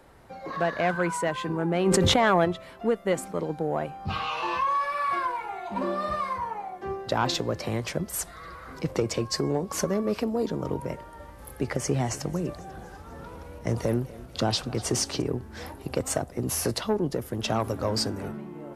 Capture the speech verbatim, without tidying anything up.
But every session remains a challenge with this little boy. Joshua tantrums if they take too long, so they make him wait a little bit because he has to wait. And then Joshua gets his cue. He gets up, and it's a total different child that goes in there.